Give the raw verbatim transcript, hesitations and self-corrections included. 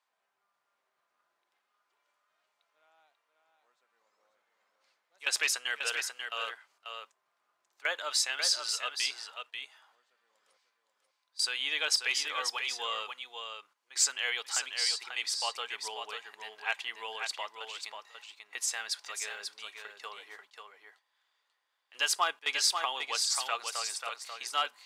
Where's everyone going? You got space on nerve better. Space on nerve better. Uh, threat of Samus is up B. Is up B. So you either got to space it, or when you uh when you uh mix some aerial timing, so you can maybe spot dodge or roll away, and then after you roll or spot dodge, you can hit Samus with like a knee for a kill right here. And that's my biggest problem with West's Falcon Stallion. He's not